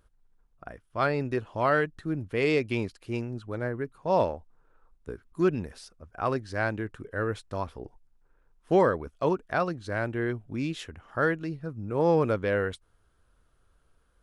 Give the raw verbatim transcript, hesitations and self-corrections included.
I find it hard to inveigh against kings when I recall the goodness of Alexander to Aristotle. For without Alexander we should hardly have known of Aristotle.